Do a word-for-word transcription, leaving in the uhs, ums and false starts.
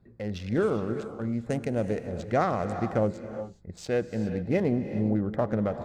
as yours, or are you thinking of it as God's? Because it said in the beginning, when we were talking about the